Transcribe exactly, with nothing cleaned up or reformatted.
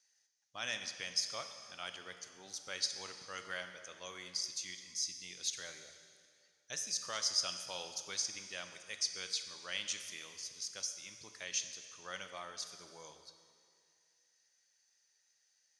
My name is Ben Scott, and I direct the Rules-Based Audit Program at the Lowy Institute in Sydney, Australia. As this crisis unfolds, we're sitting down with experts from a range of fields to discuss the implications of coronavirus for the world.